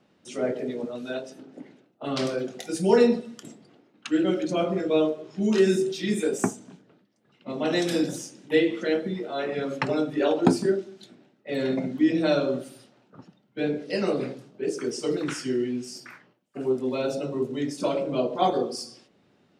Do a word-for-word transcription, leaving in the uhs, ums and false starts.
distract anyone on that. Uh, this morning, we're going to be talking about who is Jesus. Uh, my name is Nate Crampy. I am one of the elders here, and we have been in a basically a sermon series for the last number of weeks talking about Proverbs.